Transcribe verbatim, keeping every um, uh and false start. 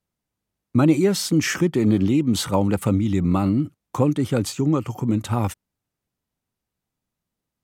Meine ersten Schritte in den Lebensraum der Familie Mann konnte ich als junger Dokumentarfilmer